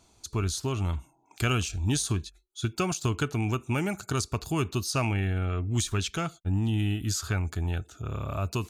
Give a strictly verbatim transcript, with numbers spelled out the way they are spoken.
Спорить сложно. Короче, не суть. Суть в том, что к этому в этот момент как раз подходит тот самый гусь в очках, не из Хэнка, нет, а тот